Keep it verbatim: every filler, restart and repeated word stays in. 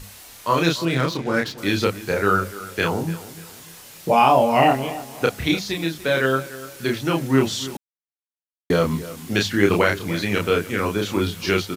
honestly, House of Wax is a better film. Wow, all right. The pacing is better. There's no real um, Mystery of the Wax Museum, but, you know, this was just a